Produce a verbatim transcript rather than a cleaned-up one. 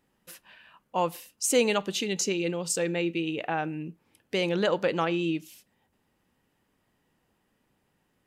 of seeing an opportunity and also maybe um, being a little bit naive